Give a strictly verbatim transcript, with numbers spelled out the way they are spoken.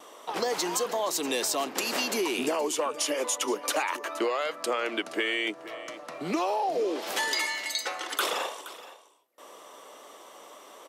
Legends of Awesomeness on D V D. Now's our chance to attack. Do I have time to pee? No!